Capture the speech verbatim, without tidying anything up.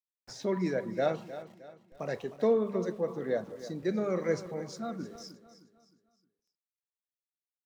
solidaridad para que todos los ecuatorianos, sintiéndonos responsables